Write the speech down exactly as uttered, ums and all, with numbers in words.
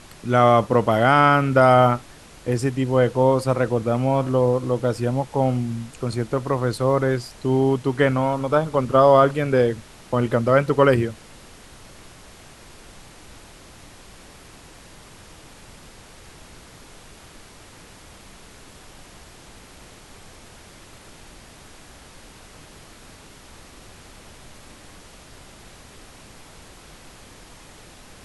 la propaganda, ese tipo de cosas, recordamos lo, lo que hacíamos con, con ciertos profesores. ¿Tú, tú que no, no te has encontrado a alguien de, con el que andabas en tu colegio?